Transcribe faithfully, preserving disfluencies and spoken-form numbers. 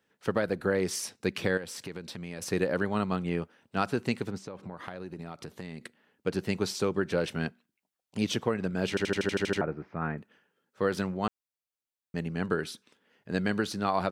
For by the grace, the charis given to me, I say to everyone among you, not to think of himself more highly than he ought to think, but to think with sober judgment, each according to the measure God has assigned. For as in one many members, and the members do not all have